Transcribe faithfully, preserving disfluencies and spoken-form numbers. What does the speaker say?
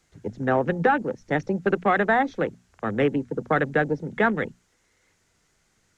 It's Melvin Douglas testing for the part of Ashley, or maybe for the part of Douglas Montgomery.